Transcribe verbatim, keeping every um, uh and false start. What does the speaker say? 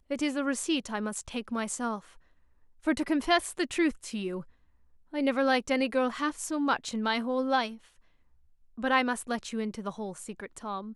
It is a receipt I must take myself. For to confess the truth to you, I never liked any girl half so much in my whole life. But I must let you into the whole secret, Tom.